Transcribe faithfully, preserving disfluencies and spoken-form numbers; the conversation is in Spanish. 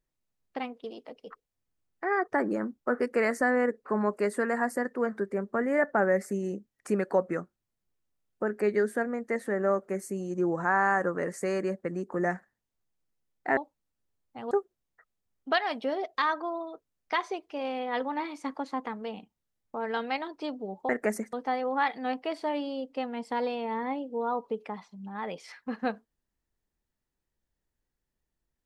tranquilito aquí. Ah, está bien, porque quería saber cómo que sueles hacer tú en tu tiempo libre para ver si, si me copio. Porque yo usualmente suelo que si dibujar o ver series, películas. Ah, Oh, me gusta. ¿tú? Bueno, yo hago casi que algunas de esas cosas también. Por lo menos dibujo. ¿Ver qué haces? Me gusta dibujar. No es que soy que me sale, ay, wow, Picasso, nada de eso.